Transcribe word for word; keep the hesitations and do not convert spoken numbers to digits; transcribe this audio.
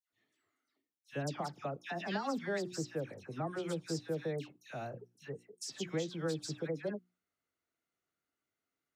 And I talked about, and, and that was very specific. The numbers were specific, uh, the situation was very specific. Then